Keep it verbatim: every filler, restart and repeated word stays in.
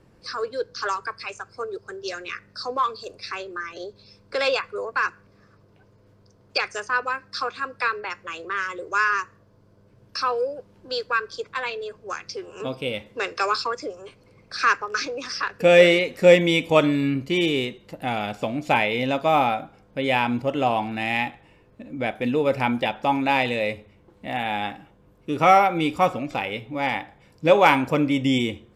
เขาหยุดทะเลาะกับใครสักคนอยู่คนเดียวเนี่ยเขามองเห็นใครไหมก็เลยอยากรู้ว่าแบบอยากจะทราบว่าเขาทำกรรมแบบไหนมาหรือว่าเขามีความคิดอะไรในหัวถึง okay. เหมือนกับว่าเขาถึงค่ะประมาณนี้ค่ะเคยเคยมีคนที่สงสัยแล้วก็พยายามทดลองนะแบบเป็นรูปธรรมจับต้องได้เลยคือเขามีข้อสงสัยว่าระหว่างคนดี